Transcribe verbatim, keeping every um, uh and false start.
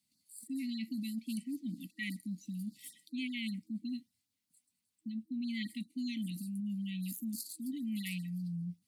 คือยังไงคือบางทีถ้าสมมติแฟนกูเขาแย่กูก็แล้วกูมีนัดกับเพื่อนหรือกำลังอะไรเงี้ยกูต้องทำไงอะมึง